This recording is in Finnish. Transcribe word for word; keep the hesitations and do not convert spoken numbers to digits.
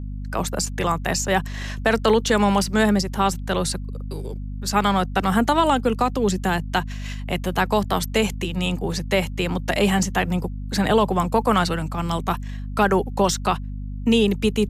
tässä tilanteessa. Ja Bertolucci on muun muassa myöhemmin sit haastatteluissa sanonut, että no hän tavallaan kyllä katuu sitä, että, että tämä kohtaus tehtiin niin kuin se tehtiin, mutta ei hän sitä niin kuin sen elokuvan kokonaisuuden kannalta kadu, koska niin piti